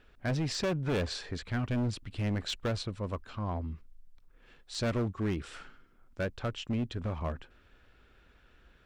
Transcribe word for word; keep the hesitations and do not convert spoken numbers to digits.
As he said this, his countenance became expressive of a calm, settled grief that touched me to the heart.